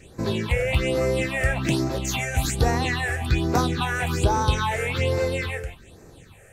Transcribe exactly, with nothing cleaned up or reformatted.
Yeah, you stand by my side.